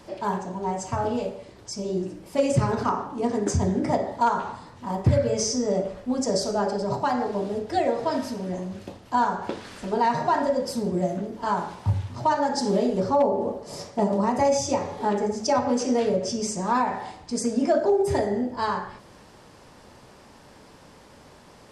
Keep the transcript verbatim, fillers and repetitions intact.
啊，怎么来超越？所以非常好，也很诚恳啊啊！特别是牧者说到，就是换我们个人换主人啊，怎么来换这个主人啊？换了主人以后，呃，我还在想啊，这教会现在有七十二，就是一个工程啊。